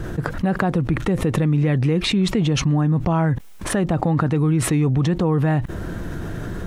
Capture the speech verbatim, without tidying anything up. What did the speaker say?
nga katër pikë tetëdhjetë e tre miliardë lekë që ishte gjashtë muaj më parë, sa i takon kategorisë jo buxhetorëve.